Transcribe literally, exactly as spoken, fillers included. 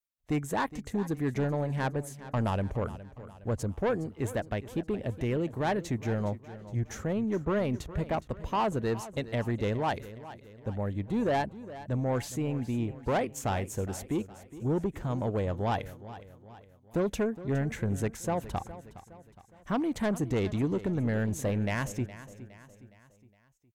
The exactitudes of your journaling habits are not important. What's important is that by keeping a daily gratitude journal, you train your brain to pick out the positives in everyday life. The more you do that, the more seeing the bright side, so to speak, will become a way of life. Filter your intrinsic self-talk. How many times a day do you look in the mirror and say nasty